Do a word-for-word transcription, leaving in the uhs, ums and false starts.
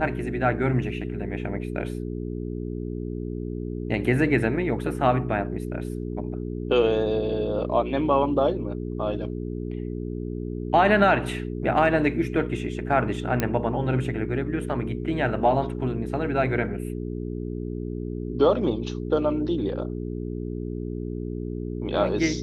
herkesi bir daha görmeyecek şekilde mi yaşamak istersin? Yani geze geze mi yoksa sabit bir hayat mı istersin? Ee, annem babam dahil mi? Ailem. Ailen hariç. Ya ailendeki üç dört kişi işte kardeşin, annen, baban onları bir şekilde görebiliyorsun ama gittiğin yerde bağlantı kurduğun insanları bir daha göremiyorsun. Görmeyeyim. Çok da önemli değil ya. Ya Yani es-